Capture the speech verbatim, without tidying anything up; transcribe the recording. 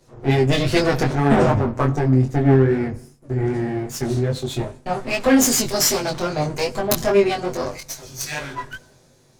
eh, dirigiendo tecnología por parte del Ministerio de, de Seguridad Social. ¿Cuál es su situación actualmente? ¿Cómo está viviendo todo esto?